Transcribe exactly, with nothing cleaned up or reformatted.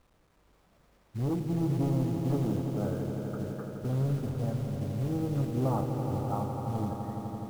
Maybe these little birds could explain to him the meaning of love without knowing it.